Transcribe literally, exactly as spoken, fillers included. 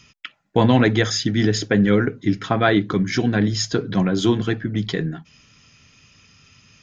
Pendant la guerre civile espagnole, il travaille comme journaliste dans la zone républicaine.